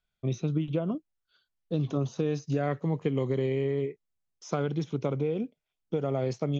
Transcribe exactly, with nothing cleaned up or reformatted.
protagonista es villano, entonces ya como que logré saber disfrutar de él, pero a la vez también